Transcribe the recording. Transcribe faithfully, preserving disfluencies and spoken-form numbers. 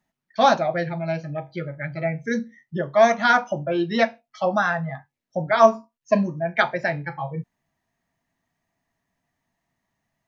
เขาอาจจะเอาไปทำอะไรสำหรับเกี่ยวกับการแสดงซึ่งเดี๋ยวก็ถ้าผมไปเรียกเขามาเนี่ยผมก็เอาสมุดนั้นกลับไปใส่ในกระเป๋าเป็น